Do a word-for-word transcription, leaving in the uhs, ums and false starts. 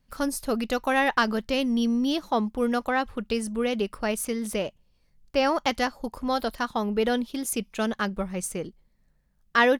খন স্থগিত কৰাৰ আগতে নিম্মিয়ে সম্পূৰ্ণ কৰা ফুটেজবোৰে দেখুৱাইছিল যে তেওঁ এটা সূক্ষ্ম তথা সংবেদনশীল চিত্ৰণ আগবঢ়াইছিল আৰু